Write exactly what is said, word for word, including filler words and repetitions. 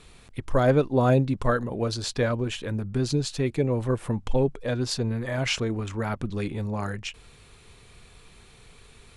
A private line department was established, and the business taken over from Pope, Edison, and Ashley was rapidly enlarged.